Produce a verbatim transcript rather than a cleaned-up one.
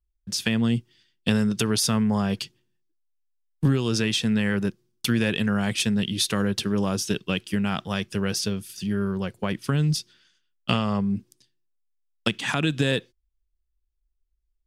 family, and then that there was some like realization there that through that interaction that you started to realize that like you're not like the rest of your like white friends. Um, like how did that